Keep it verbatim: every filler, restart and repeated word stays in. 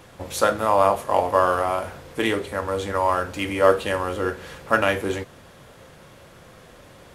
Setting it all out for all of our uh, video cameras, you know, our D V R cameras or our night vision.